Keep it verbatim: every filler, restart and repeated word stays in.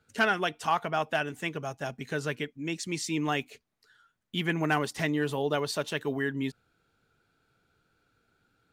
kind of like talk about that and think about that, because like it makes me seem like even when I was ten years old, I was such like a weird music.